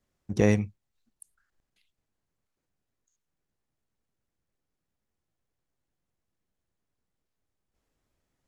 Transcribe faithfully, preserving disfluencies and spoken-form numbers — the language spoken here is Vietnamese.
cho em.